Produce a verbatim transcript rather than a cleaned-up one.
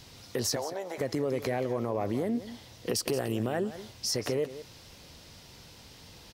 El segundo indicativo de que algo no va bien es que el animal se quede